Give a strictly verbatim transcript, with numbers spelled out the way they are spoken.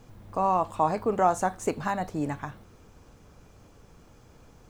ก็ขอให้คุณรอสักสิบห้านาทีนะคะ